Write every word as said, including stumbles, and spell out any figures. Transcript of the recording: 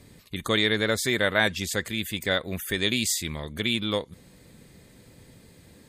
Il Corriere della Sera, Raggi sacrifica un fedelissimo, Grillo